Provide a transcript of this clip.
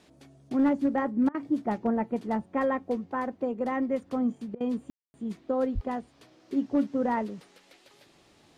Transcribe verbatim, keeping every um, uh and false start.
una ciudad mágica con la que Tlaxcala comparte grandes coincidencias históricas y culturales.